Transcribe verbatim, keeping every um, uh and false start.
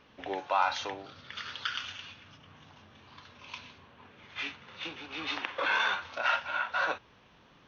Go paso.